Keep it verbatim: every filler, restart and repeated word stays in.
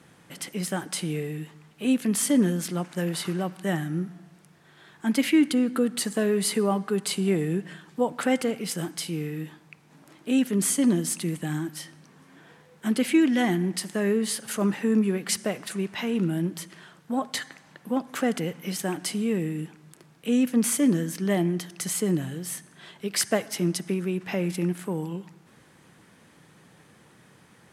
is that to you? Even sinners love those who love them. And if you do good to those who are good to you, what credit is that to you? Even sinners do that. And if you lend to those from whom you expect repayment, what, what credit is that to you? Even sinners lend to sinners, expecting to be repaid in full.